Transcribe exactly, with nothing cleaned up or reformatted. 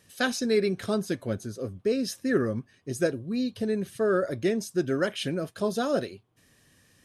Fascinating consequences of Bayes' theorem is that we can infer against the direction of causality.